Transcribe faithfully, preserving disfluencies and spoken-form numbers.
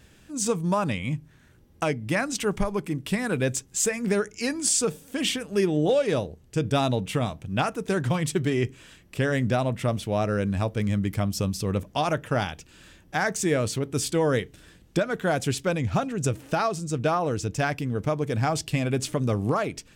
of money against Republican candidates, saying they're insufficiently loyal to Donald Trump. Not that they're going to be carrying Donald Trump's water and helping him become some sort of autocrat. Axios with the story. Democrats are spending hundreds of thousands of dollars attacking Republican House candidates from the right